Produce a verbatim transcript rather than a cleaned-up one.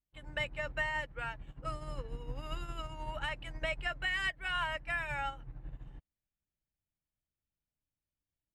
can make a bad rock. Ooh, I can make a bad rock girl.